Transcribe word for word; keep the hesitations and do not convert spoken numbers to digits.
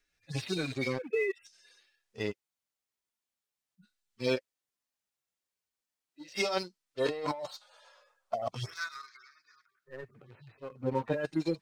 Sí, básicamente es, eh, de visión, veremos a pasar este proceso democrático